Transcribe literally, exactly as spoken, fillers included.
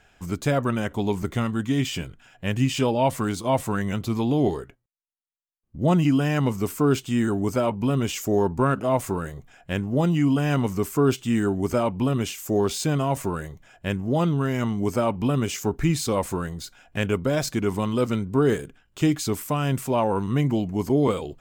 of the tabernacle of the congregation, and he shall offer his offering unto the Lord. One ewe lamb of the first year without blemish for a burnt offering, and one ewe lamb of the first year without blemish for a sin offering, and one ram without blemish for peace offerings, and a basket of unleavened bread, cakes of fine flour mingled with oil,